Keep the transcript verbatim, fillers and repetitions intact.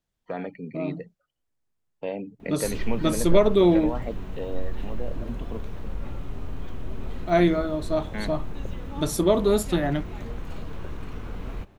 في اماكن اه. جديده. فاهم؟ انت بس مش ملزم ان بس انت تروح برضو. مكان واحد، آه، اسمه ده لازم تخرج. ايوه ايوه، صح مم. صح. بس برضو يا اسطى يعني